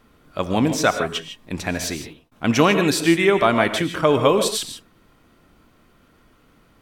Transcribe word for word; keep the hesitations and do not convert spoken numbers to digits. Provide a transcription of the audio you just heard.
of women's suffrage in Tennessee. I'm joined in the studio by my two co-hosts,